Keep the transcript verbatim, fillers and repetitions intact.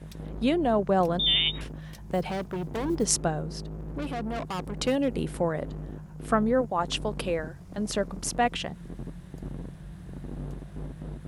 You know well enough that had we been disposed, we had no opportunity for it, from your watchful care and circumspection.